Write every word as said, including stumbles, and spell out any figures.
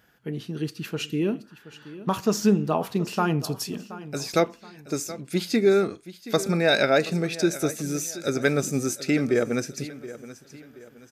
wenn ich ihn richtig verstehe. Macht das Sinn, da auf den Kleinen zu zielen? Also ich glaube, das Wichtige, was man ja erreichen möchte, ist, dass dieses, also wenn das ein System wäre, wenn das jetzt nicht